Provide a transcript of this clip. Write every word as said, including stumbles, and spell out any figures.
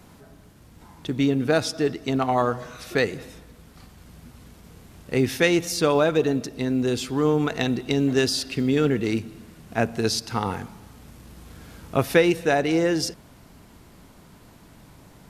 to be invested in our faith. A faith so evident in this room and in this community at this time. A faith that is